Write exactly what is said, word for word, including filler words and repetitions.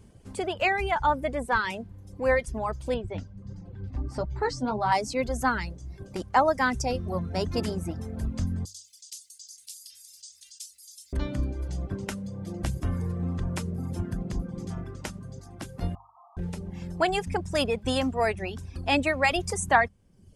to the area of the design where it's more pleasing. So personalize your design. The Elegante will make it easy. When you've completed the embroidery and you're ready to start